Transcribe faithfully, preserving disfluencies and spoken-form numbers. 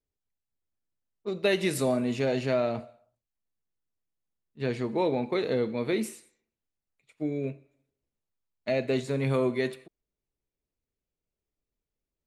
O Dead Zone já, já, já jogou alguma coisa, alguma vez? Tipo, é Dead Zone Rogue, é tipo,